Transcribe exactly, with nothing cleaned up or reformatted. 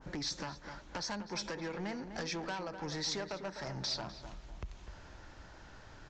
pista, passant posteriorment a jugar a la posició de defensa.